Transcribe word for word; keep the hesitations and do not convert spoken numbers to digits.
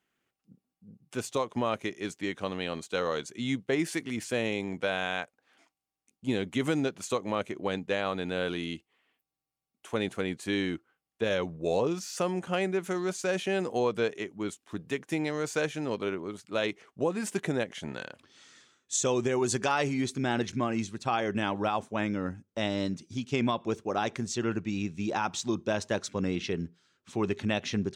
the stock market is the economy on steroids. Are you basically saying that, you know, given that the stock market went down in early twenty twenty-two, there was some kind of a recession, or that it was predicting a recession, or that it was like, what is the connection there? So there was a guy who used to manage money. He's retired now, Ralph Wenger, and he came up with what I consider to be the absolute best explanation for the connection between